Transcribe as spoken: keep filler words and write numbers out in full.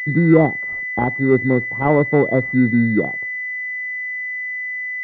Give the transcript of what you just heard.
D X, Acura's most powerful S U V yet.